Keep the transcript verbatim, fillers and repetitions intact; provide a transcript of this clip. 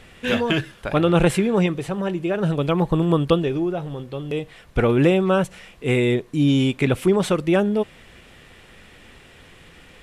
Cuando nos recibimos y empezamos a litigar nos encontramos con un montón de dudas, un montón de problemas, eh, y que los fuimos sorteando